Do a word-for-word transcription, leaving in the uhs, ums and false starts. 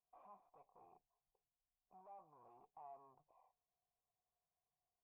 technically lovely and